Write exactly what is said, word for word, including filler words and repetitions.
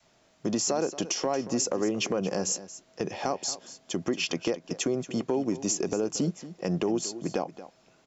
We decided to try this arrangement as it helps to bridge the gap between people with disability and those without.